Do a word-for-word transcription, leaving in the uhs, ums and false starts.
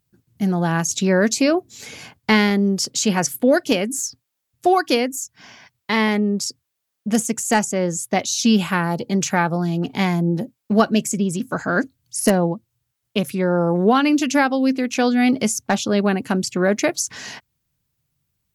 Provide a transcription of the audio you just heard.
in the last year or two. And she has four kids, four kids, and the successes that she had in traveling and what makes it easy for her. So if you're wanting to travel with your children, especially when it comes to road trips,